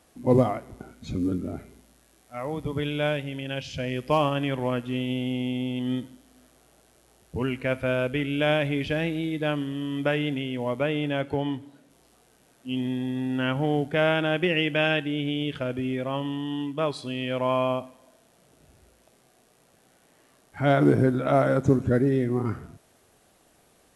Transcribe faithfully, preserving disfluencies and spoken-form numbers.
وبعد. بسم الله. أعوذ بالله من الشيطان الرجيم. قل كفى بالله شهيدا بيني وبينكم إنه كان بعباده خبيرا بصيرا. هذه الآية الكريمة